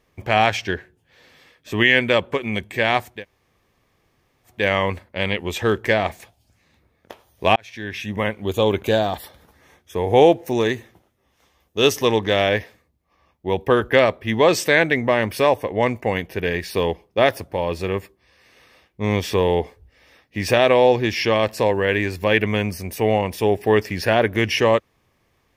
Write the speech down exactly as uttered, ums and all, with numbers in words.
pasture. So we ended up putting the calf down, and it was her calf. Last year she went without a calf. So hopefully this little guy will perk up. He was standing by himself at one point today, so that's a positive. Uh, so he's had all his shots already, his vitamins and so on and so forth. He's had a good shot